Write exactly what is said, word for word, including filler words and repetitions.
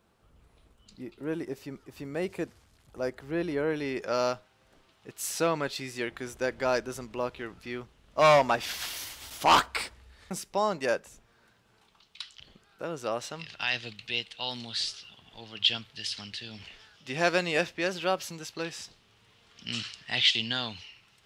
You really, if you if you make it like really early, uh, it's so much easier because that guy doesn't block your view. Oh my fuck! Spawned yet? That was awesome. I have a bit almost over jumped this one too. Do you have any F P S drops in this place? Mm, actually, no.